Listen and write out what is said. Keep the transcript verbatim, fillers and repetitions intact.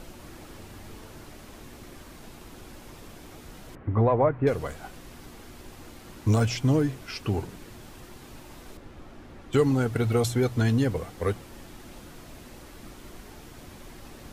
Глава первая. Ночной штурм. Темное предрассветное небо.